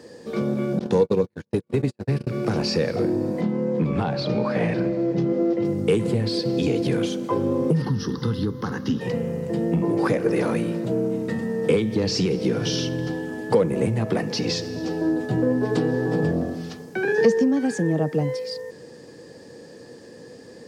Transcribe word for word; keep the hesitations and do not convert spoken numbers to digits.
Todo lo que usted debe saber para ser más mujer. Ellas y ellos. Un consultorio para ti, mujer de hoy. Ellas y ellos. Con Elena Planchis. Estimada señora Planchis,